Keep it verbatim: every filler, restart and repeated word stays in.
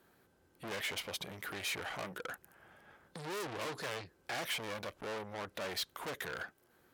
you're actually supposed to increase your hunger. Ooh, okay. Actually end up rolling more dice quicker